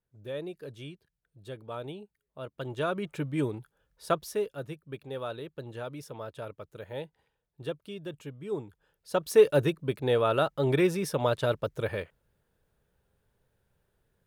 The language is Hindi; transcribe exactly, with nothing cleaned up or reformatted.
दैनिक अजीत, जगबानी और पंजाबी ट्रिब्यून सबसे अधिक बिकने वाले पंजाबी समाचार पत्र हैं, जबकि द ट्रिब्यून सबसे अधिक बिकने वाला अंग्रेज़ी समाचार पत्र है।